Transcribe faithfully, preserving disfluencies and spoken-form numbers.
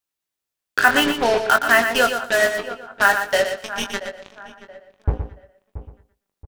Coming home, a party of girls passed us.